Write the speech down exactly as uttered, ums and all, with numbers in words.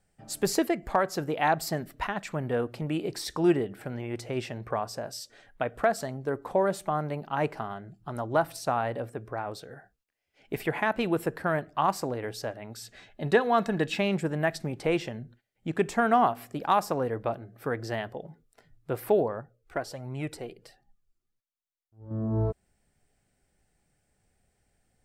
Specific parts of the Absinthe patch window can be excluded from the mutation process by pressing their corresponding icon on the left side of the browser. If you're happy with the current oscillator settings and don't want them to change with the next mutation, you could turn off the oscillator button, for example, before pressing Mutate.